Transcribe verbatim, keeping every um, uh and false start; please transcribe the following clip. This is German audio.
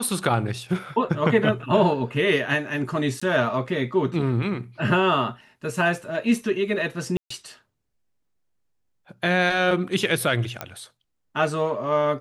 wusste es gar nicht. Oh, okay, dann, oh, okay, ein, ein Connoisseur. Okay, gut. Mhm. Aha. Das heißt, äh, isst du irgendetwas nicht? Ähm, ich esse eigentlich alles. Also äh,